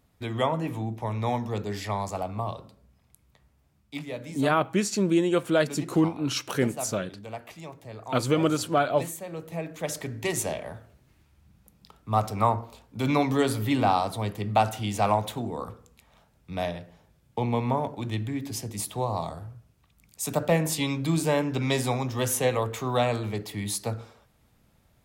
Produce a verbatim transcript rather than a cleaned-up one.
Le Rendezvous pour nombre de gens à la mode. Ja, ein bisschen weniger vielleicht Sekunden Sprintzeit. Also wenn man das mal auf... Maintenant, de nombreuses villas ont été bâties alentour. Mais au moment où débute cette histoire, c'est à peine si une douzaine de maisons dressaient leurs tourelles vétustes